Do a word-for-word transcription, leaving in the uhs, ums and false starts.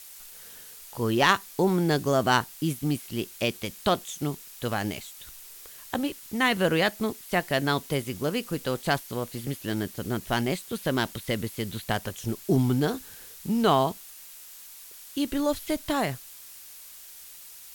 Коя умна глава измисли ете точно това нещо? Ами, най-вероятно, всяка една от тези глави, които участва в измисленето на това нещо, сама по себе си е достатъчно умна, но и било все тая.